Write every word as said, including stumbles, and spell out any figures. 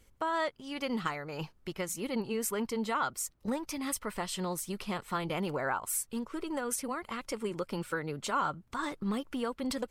But you didn't hire me because you didn't use LinkedIn Jobs. LinkedIn has professionals you can't find anywhere else, including those who aren't actively looking for a new job, but might be open to the